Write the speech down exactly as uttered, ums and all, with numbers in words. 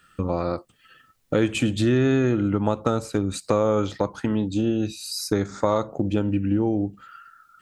à, à étudier. Le matin, c'est le stage, l'après-midi, c'est fac ou bien biblio.